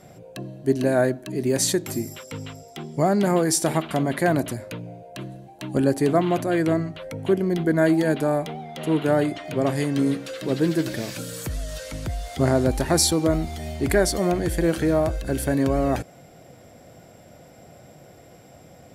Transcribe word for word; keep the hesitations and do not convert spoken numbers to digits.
باللاعب إلياس شتي، وأنه استحق مكانته، والتي ضمت أيضا كل من بن عيادة، توغاي، إبراهيمي وبن دبكة، وهذا تحسبا لكأس أمم إفريقيا ألفين وواحد.